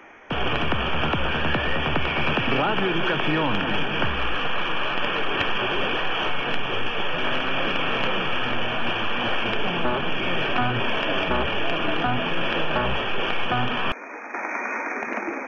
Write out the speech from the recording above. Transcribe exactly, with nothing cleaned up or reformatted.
Radio Educación.